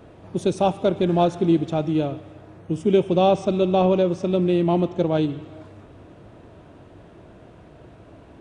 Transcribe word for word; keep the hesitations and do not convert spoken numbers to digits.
उसे साफ़ करके नमाज के लिए बिछा दिया। रसूल खुदा सल्लल्लाहु अलैहि वसल्लम ने इमामत करवाई।